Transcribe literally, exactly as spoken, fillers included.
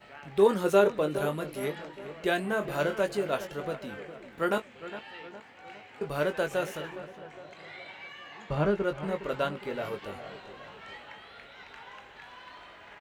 दोन हजार पंधरा मध्ये त्यांना भारताचे राष्ट्रपती प्रणव भारताचा सर्व भारतरत्न प्रदान केला होता.